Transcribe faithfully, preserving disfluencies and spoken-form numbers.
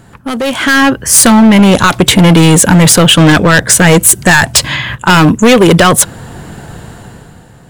Well, they have so many opportunities on their social network sites that um, really adults